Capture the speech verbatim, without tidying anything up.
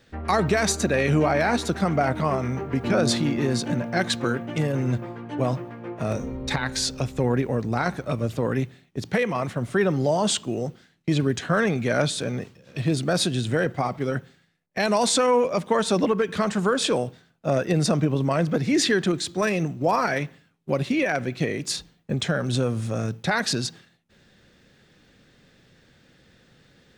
Our guest today, who I asked to come back on because he is an expert in, well, uh, tax authority or lack of authority, it's Payman from Freedom Law School. He's a returning guest, and his message is very popular and also, of course, a little bit controversial uh, in some people's minds, but he's here to explain why what he advocates in terms of uh, taxes